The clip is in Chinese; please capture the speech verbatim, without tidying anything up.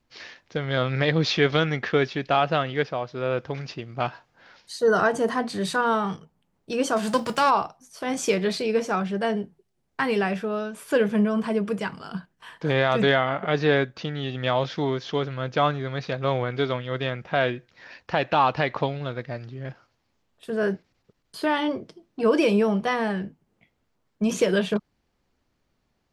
这没有没有学分的课去搭上一个小时的通勤吧？是的，而且他只上一个小时都不到，虽然写着是一个小时，但按理来说四十分钟他就不讲了。对呀，对呀，而且听你描述说什么教你怎么写论文这种，有点太太大太空了的感觉。是的，虽然有点用，但你写的时候。